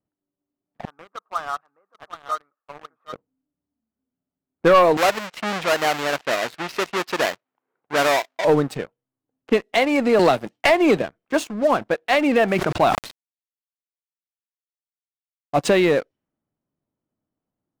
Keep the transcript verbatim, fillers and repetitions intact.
and made the playoffs, starting oh and two. There are eleven teams right now in the N F L, as we sit here today, that are oh and two. Can any of the eleven, any of them, just one, but any of them make the playoffs? I'll tell you,